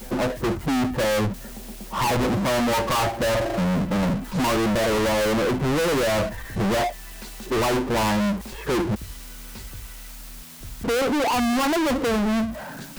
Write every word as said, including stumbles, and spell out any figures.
expertise of how to become more cost-effective and, and smarter, better way. And it's really a direct lifeline straight. And one of the things